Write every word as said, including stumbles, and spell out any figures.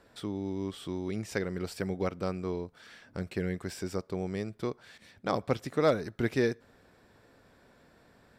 su, su Instagram e lo stiamo guardando anche noi in questo esatto momento. No, particolare perché